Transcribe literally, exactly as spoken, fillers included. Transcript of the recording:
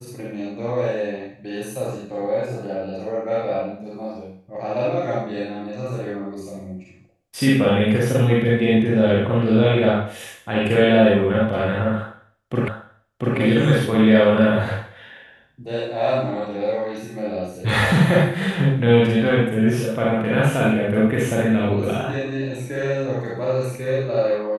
exprimiendo eh, vistas y todo eso, ya, ya se vuelve real, entonces no sé. Ojalá lo hagan bien, a mí esa serie me gusta mucho. Sí, para mí hay que estar muy pendientes a ver cuando salga. Hay que verla de una pana. Porque yo no me he spoileado nada. De, ah, no, yo de hoy sí me la sé. No, yo no, entonces para apenas salga tengo que estar en la Es, jugada. tiene, es que lo que pasa es que la de